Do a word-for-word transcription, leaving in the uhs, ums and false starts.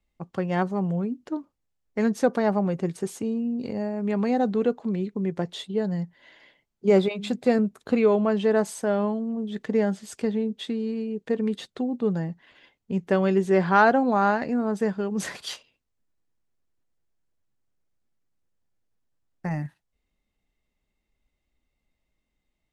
Apanhava muito. Ele não disse que eu apanhava muito, ele disse assim, eh, minha mãe era dura comigo, me batia, né. E a gente ten criou uma geração de crianças que a gente permite tudo, né. Então eles erraram lá e nós erramos aqui. É.